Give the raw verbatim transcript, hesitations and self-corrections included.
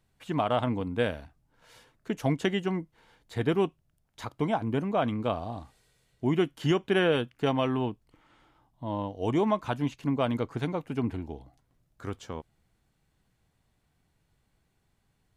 피지 마라 하는 건데 그 정책이 좀 제대로 작동이 안 되는 거 아닌가. 오히려 기업들의 그야말로 어, 어려움만 가중시키는 거 아닌가 그 생각도 좀 들고. 그렇죠.